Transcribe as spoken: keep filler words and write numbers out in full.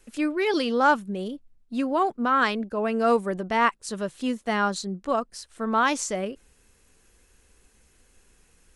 If you really love me, you won't mind going over the backs of a few thousand books for my sake.